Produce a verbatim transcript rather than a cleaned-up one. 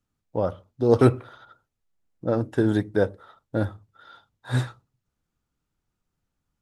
Var. Doğru. Evet, tebrikler. Heh.